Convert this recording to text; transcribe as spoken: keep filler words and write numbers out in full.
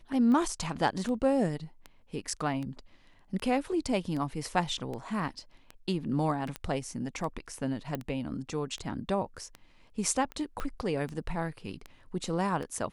"I must have that little bird," he exclaimed, and carefully taking off his fashionable hat, even more out of place in the tropics than it had been on the Georgetown docks, he slapped it quickly over the parakeet, which allowed itself